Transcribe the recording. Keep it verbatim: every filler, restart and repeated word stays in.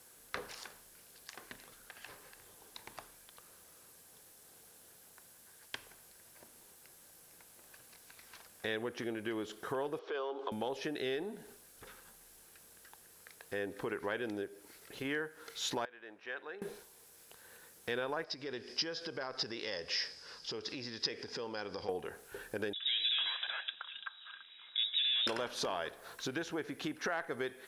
And what you're going to do is curl the film emulsion in and put it right in the here, slide it in gently. And I like to get it just about to the edge so it's easy to take the film out of the holder. And then the left side. So this way, if you keep track of it,